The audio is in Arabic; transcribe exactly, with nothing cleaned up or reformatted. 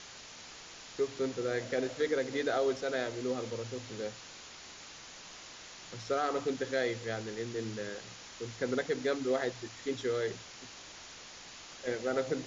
شفتوا انت؟ ده كانت فكرة جديدة أول سنة يعملوها الباراشوت ده. الصراحة أنا كنت خايف يعني، لأن ال... كنت كان راكب جنبي واحد تخين شوية. فأنا كنت